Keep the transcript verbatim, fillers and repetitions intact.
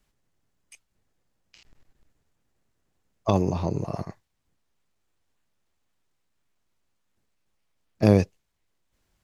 Allah Allah. Evet.